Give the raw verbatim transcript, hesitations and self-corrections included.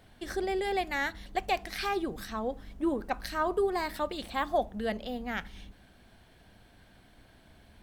ขึ้นเรื่อยๆเลยนะและแกก็แค่อยู่เขาอยู่กับเขาดูแลเขาไปอีกแค่หกเดือนเองอะ